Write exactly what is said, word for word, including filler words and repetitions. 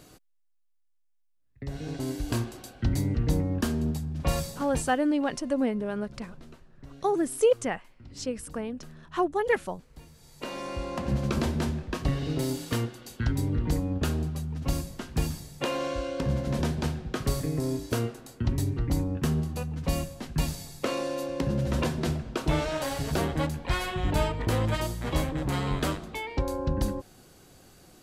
Paula suddenly went to the window and looked out. "Oh, Lisita!" she exclaimed. "How wonderful!"